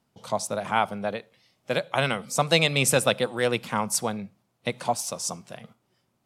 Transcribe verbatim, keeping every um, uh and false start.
cost that I have, and that it, that it, I don't know, something in me says like it really counts when it costs us something.